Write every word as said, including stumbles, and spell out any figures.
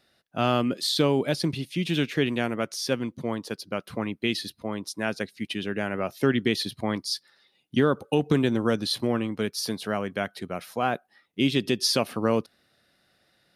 Um, so S and P futures are trading down about seven points. That's about twenty basis points. NASDAQ futures are down about thirty basis points. Europe opened in the red this morning, but it's since rallied back to about flat. Asia did suffer relative.